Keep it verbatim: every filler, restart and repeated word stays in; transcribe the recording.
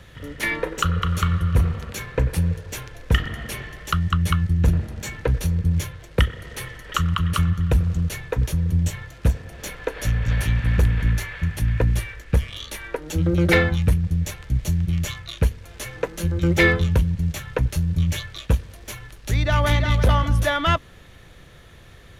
Reader, when it comes them up.